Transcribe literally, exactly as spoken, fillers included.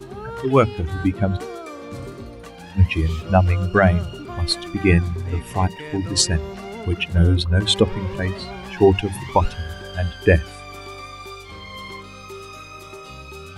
The worker who becomes energy and numbing brain must begin the frightful descent, which knows no stopping place short of the bottom and death.